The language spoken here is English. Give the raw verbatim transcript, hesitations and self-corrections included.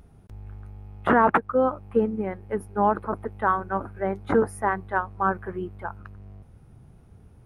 Trabuco Canyon is north of the town of Rancho Santa Margarita.